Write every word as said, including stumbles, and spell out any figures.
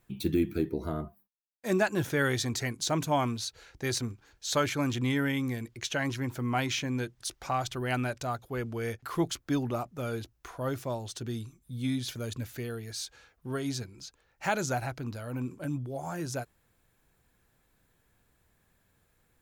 to do people harm. And that nefarious intent, sometimes there's some social engineering and exchange of information that's passed around that dark web where crooks build up those profiles to be used for those nefarious reasons. How does that happen, Darren, and, and why is that?